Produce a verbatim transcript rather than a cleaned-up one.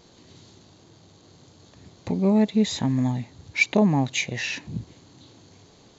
поговори со мной что молчишь